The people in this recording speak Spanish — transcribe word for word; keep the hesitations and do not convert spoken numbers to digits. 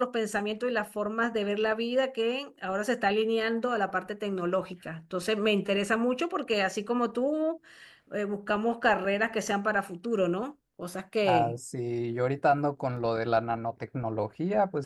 los pensamientos y las formas de ver la vida que ahora se está alineando a la parte tecnológica. Entonces me interesa mucho porque así como tú, eh, buscamos carreras que sean para futuro, ¿no? Cosas Ah, que... sí, yo ahorita ando con lo de la nanotecnología, pues